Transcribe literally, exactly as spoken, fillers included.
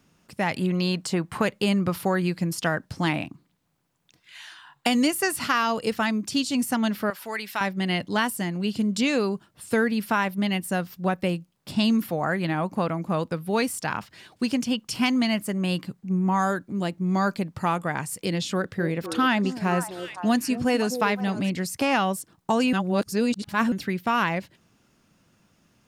that you need to put in before you can start playing. And this is how, if I'm teaching someone for a forty-five minute lesson, we can do thirty-five minutes of what they came for, you know, quote unquote, the voice stuff. We can take ten minutes and make mar- like marked progress in a short period of time, because once you play those five note major scales, all you know, three, five,